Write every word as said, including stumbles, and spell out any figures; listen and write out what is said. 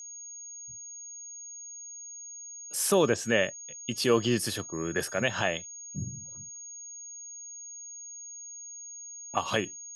そうですね。一応技術職ですかね。はい。あ、はい。